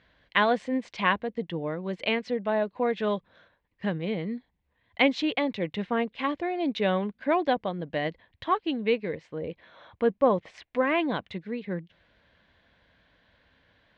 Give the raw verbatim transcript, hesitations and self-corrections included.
Allison's tap at the door was answered by a cordial, "Come in," and she entered to find Katherine and Joan curled up on the bed, talking vigorously, but both sprang up to greet her.